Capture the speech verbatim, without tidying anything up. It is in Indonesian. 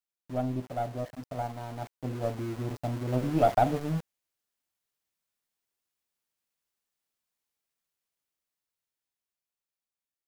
yang dipelajari selama anak kuliah di jurusan biologi apa aja sih?